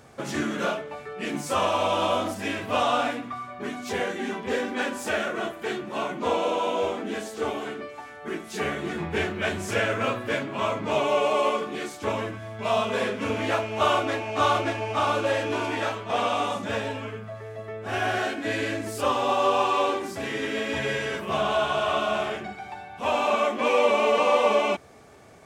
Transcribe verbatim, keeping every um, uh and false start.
Judah, in songs divine, with cherubim and seraphim harmonious join, with cherubim and seraphim harmonious join. Alleluia, amen, amen, alleluia, amen. And in songs divine, harmonious.